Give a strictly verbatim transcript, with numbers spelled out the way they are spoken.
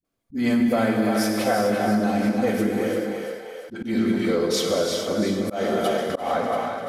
The invaders carried her name everywhere. The beautiful girls spoke of the invaders' pride.